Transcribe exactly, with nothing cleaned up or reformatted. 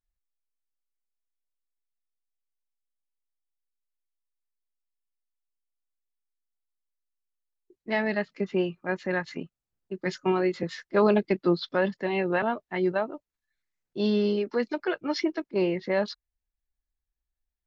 Ya verás que sí, va a ser así. Y pues como dices, qué bueno que tus padres te han ayudado, ayudado. Y pues no creo, no siento que seas